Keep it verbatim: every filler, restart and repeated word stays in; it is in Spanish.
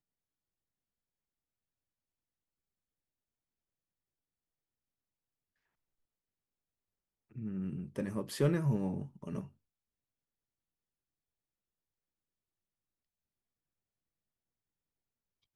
Mm, ¿tenés opciones o, o no?